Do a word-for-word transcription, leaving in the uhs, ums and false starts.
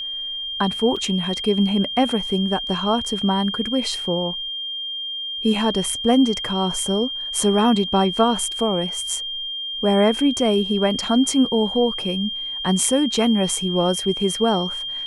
and fortune had given him everything that the heart of man could wish for. He had a splendid castle, surrounded by vast forests, where every day he went hunting or hawking, and so generous he was with his wealth